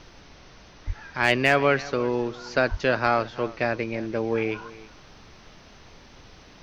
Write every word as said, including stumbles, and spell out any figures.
I never saw such a house for getting in the way.